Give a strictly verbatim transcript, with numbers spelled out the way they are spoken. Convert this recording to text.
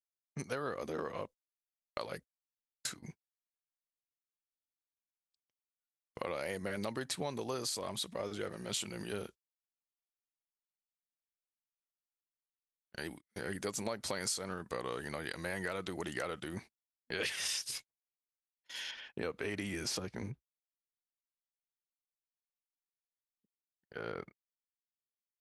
They were they were up by like two. But uh, hey man, number two on the list, so I'm surprised you haven't mentioned him yet. He, yeah, he doesn't like playing center, but uh, you know, yeah, man, gotta do what he gotta do. Yeah. Yep, A D is second. Yeah,